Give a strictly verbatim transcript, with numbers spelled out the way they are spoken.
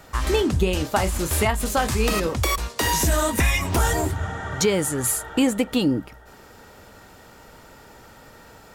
Ninguém faz sucesso sozinho. Jesus is the King.